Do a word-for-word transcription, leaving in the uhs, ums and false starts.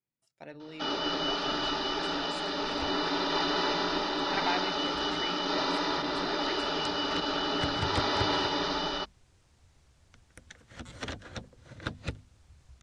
but I believe